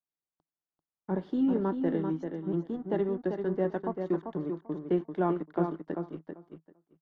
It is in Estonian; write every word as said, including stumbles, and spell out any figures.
Arhiivimaterjalist ning intervjuudest on teada kaks juhtumit, kus teist klaagrit kasutati.